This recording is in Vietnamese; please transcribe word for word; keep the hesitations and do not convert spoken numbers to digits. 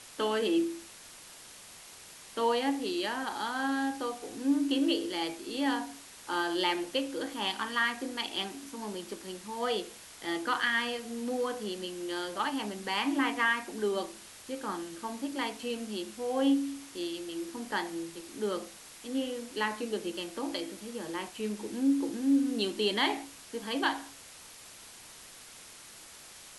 tôi thì tôi á, thì á, ở, tôi cũng kiến nghị là chỉ uh, làm một cái cửa hàng online trên mạng, xong rồi mình chụp hình thôi. Uh, có ai mua thì mình uh, gói hàng mình bán live ra cũng được, chứ còn không thích livestream thì thôi, thì mình không cần thì cũng được. Nếu như livestream được thì càng tốt, tại tôi thấy giờ livestream cũng cũng nhiều tiền đấy, tôi thấy vậy.